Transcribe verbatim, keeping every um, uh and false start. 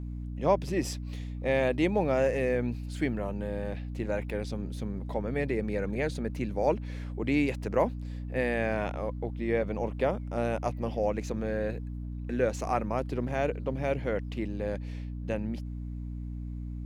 Ja, precis. Eh, det är många eh, swimrun-tillverkare som, som kommer med det mer och mer som ett tillval. Och det är jättebra. Eh, och det är även Orca. Eh, att man har liksom eh, lösa armar. De här, de här hör till eh, den mitt